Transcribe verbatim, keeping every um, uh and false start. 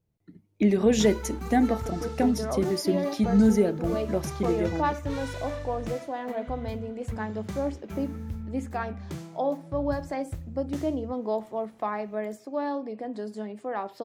Il rejette d'importantes quantités de ce liquide nauséabond lorsqu'il est dérangé. Of course, that's why I'm recommending this kind of first, this kind of websites. But you can even go for Fiverr as well. You can just join for apps.